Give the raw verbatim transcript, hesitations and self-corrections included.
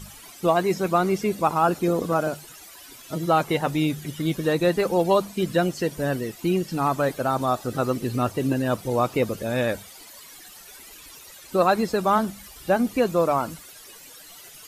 तो आज इस रबानी सी पहाड़ के ऊपर अल्लाह के हबीब तशरीफ ले गए थे। ओहद की जंग से पहले तीन सहाबा कराम हज़रत इस नासिर मैंने आपको वाक़या बताया है। तो हाजी साहबान जंग के दौरान